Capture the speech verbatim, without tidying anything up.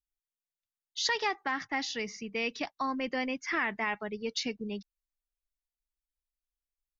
شاید وقتش رسیده که عامدانه‌تر درباره چگونگی